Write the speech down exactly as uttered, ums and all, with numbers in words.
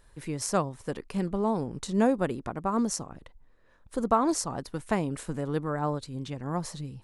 for yourself that it can belong to nobody but a Barmecide, for the Barmecides were famed for their liberality and generosity.